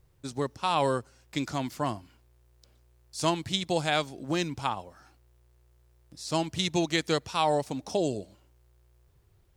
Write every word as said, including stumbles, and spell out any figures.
is where power can come from. Some people have wind power. Some people get their power from coal.